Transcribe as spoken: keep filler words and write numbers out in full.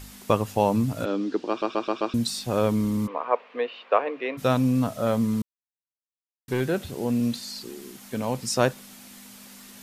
Form ähm, gebracht und ähm, habe mich dahingehend dann ähm, gebildet und genau die Zeit